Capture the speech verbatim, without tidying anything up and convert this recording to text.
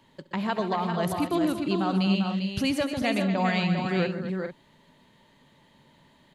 I have a long list. People who've emailed me, please don't think I'm ignoring your, your